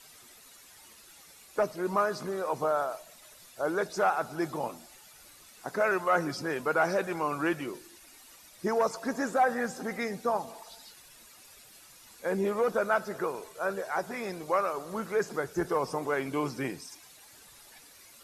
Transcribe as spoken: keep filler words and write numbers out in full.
That reminds me of a, a lecturer at Legon. I can't remember his name, but I heard him on radio. He was criticizing speaking in tongues. And he wrote an article, and I think in one of Weekly Spectator or somewhere in those days.